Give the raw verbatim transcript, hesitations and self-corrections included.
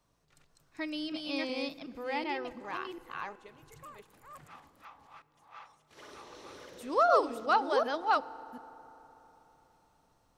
Her name is Brenna McGrath. Jules, what was it? What?